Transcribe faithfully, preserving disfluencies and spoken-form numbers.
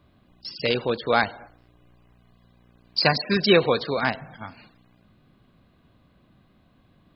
谁活出爱？向世界活出爱啊！